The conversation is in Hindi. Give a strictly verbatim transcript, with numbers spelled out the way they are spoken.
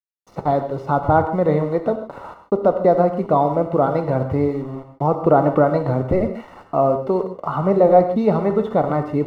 शायद सात आठ में रहे होंगे तब। तो तब क्या था कि गांव में पुराने घर थे, बहुत पुराने पुराने घर थे। तो हमें लगा कि हमें कुछ करना चाहिए,